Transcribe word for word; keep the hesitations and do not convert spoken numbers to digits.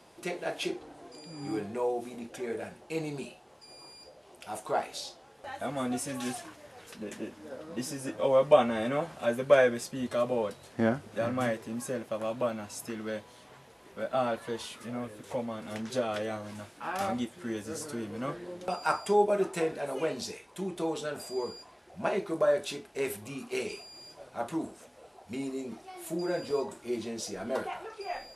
take that chip, mm. you will now be declared an enemy of Christ. Yeah, man, this is this. The, the, this is our banner, you know, as the Bible speaks about. Yeah. The Almighty Himself have a banner still where, where all flesh, you know, come and enjoy and, and give praises to Him, you know. October the tenth and a Wednesday, two thousand four, microbiome F D A approved, meaning Food and Drug Agency America.